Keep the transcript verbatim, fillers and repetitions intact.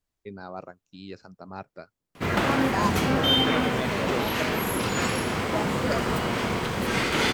Barranquilla, Santa Marta.